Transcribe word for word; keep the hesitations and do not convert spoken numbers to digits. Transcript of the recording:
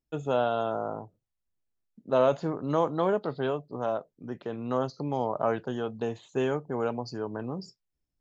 O sea, la verdad sí, no no hubiera preferido, o sea, de que no es como ahorita yo deseo que hubiéramos ido menos,